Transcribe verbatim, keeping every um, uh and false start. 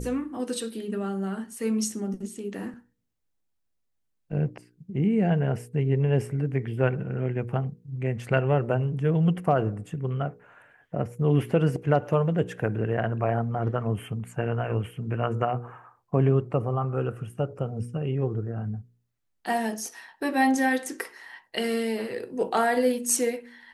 Gittim. O da çok iyiydi valla. Sevmiştim o diziyi de. Evet. İyi yani aslında yeni nesilde de güzel rol yapan gençler var. Bence umut vaat edici. Bunlar aslında uluslararası platforma da çıkabilir. Yani bayanlardan olsun, Serenay olsun. Biraz daha Hollywood'da falan böyle fırsat tanınsa iyi olur yani. Evet. Ve bence artık e, bu aile içi